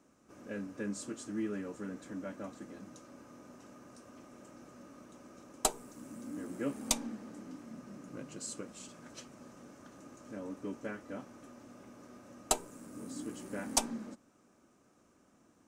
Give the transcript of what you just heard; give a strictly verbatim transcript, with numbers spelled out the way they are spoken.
and then switch the relay over and then turn back off again. There we go. That just switched. Now we'll go back up. We'll switch back